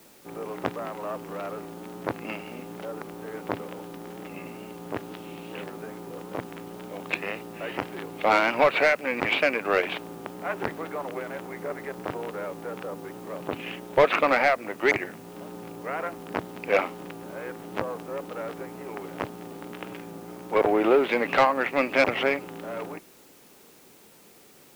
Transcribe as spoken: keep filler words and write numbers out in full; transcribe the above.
Little spinal apparatus. Mm-hmm. Got it there, so mm-hmm. everything's up. Okay. How you feel? Fine. What's happening in your Senate race? I think we're going to win it. We got to get the vote out. That's our big problem. What's going to happen to Greeter? Greeter? Yeah. It's tossed up, but I think he'll win. Will we lose any congressmen in Tennessee? Uh, we